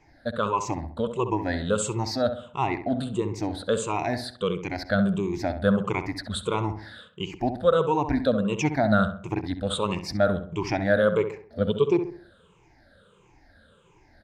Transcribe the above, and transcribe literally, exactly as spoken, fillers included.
Zakázala som Kotlebovej el es en es aj odídencov z es a es, ktorí teraz kandidujú za Demokratickú stranu. Ich podpora bola pritom nečakaná, tvrdí poslanec Smeru Dušan Jariabek. Lebo toto